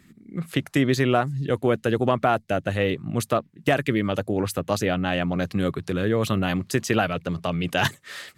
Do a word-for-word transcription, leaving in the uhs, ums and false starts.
fiktiivisillä joku, että joku vaan päättää, että hei, musta järkevimmältä kuulostaa, että asia on näin ja monet nyökyttelee, joo se on näin, mutta sitten sillä ei välttämättä ole mitään,